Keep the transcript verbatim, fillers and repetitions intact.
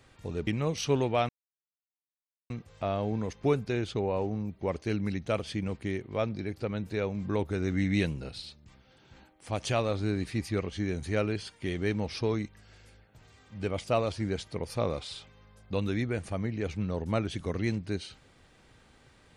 o de... y no solo van a unos puentes o a un cuartel militar, sino que van directamente a un bloque de viviendas, fachadas de edificios residenciales que vemos hoy devastadas y destrozadas, donde viven familias normales y corrientes